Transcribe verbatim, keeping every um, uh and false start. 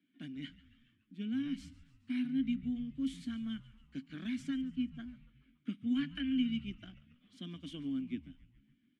Ya. Jelas, karena dibungkus sama kekerasan kita, kekuatan diri kita, sama kesombongan kita.